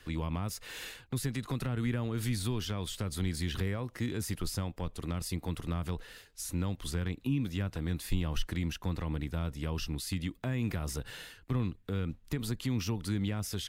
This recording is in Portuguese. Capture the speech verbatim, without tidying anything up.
e o Hamas. No sentido contrário, o Irão avisou já os Estados Unidos e Israel que a situação pode tornar-se incontornável se não puserem imediatamente fim aos crimes contra a humanidade e ao genocídio em Gaza. Bruno, uh, temos aqui um jogo de ameaças